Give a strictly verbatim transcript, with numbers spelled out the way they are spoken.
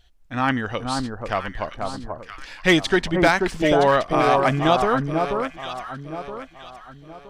And I'm your host, I'm your host Calvin Park. Calvin Park. Hey, it's great to be back for uh, another, another, uh, another, uh, another.